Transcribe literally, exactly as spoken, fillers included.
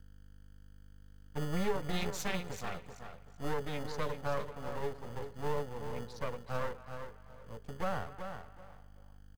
And we are being sanctified. We are being set apart from the ways of this world. We're being set apart uh, to God.